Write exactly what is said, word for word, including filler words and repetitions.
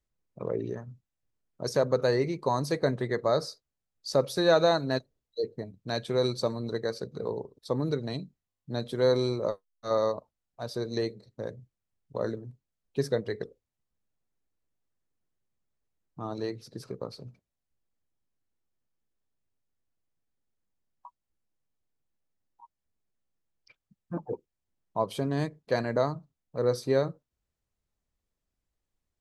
वही है। वैसे आप बताइए कि कौन से कंट्री के पास सबसे ज्यादा नेचुरल नेचुरल समुद्र कह सकते हो, समुद्र नहीं, नेचुरल ऐसे लेक है वर्ल्ड में, किस कंट्री के? हाँ, लेक किसके पास है? ऑप्शन है कनाडा, रसिया,